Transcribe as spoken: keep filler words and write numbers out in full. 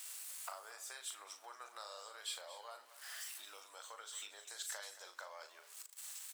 A veces los buenos nadadores se ahogan y los mejores jinetes caen del caballo.